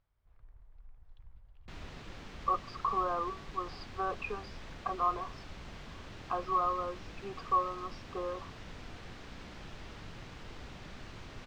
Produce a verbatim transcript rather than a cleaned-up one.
Uxquerelle was virtuous and honest, as well as beautiful and austere.